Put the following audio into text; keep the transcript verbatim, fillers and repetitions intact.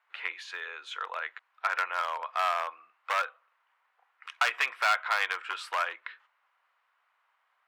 cases, or like, I don't know, um, but I think that kind of just like